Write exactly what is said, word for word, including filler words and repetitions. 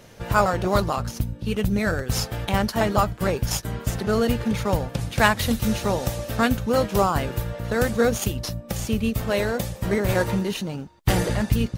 power door locks, heated mirrors, anti-lock brakes, stability control, traction control, front wheel drive, third row seat, C D player, rear air conditioning, and M P